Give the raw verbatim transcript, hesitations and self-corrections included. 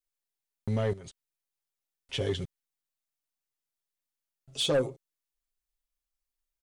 moments chasing. So